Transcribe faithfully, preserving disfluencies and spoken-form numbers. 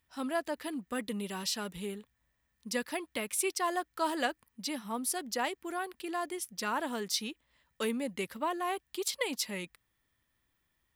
हमरा तखन बड्ड निराशा भेल जखन टैक्सी चालक कहलक जे हमसब जाहि पुरान किला दिस जा रहल छी ओहिमे देखबा लायक किछु नहि छैक।